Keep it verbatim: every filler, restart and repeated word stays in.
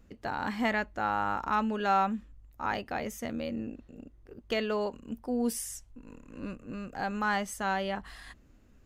herätä aamulla aikaisemmin kello kuusi maissa ja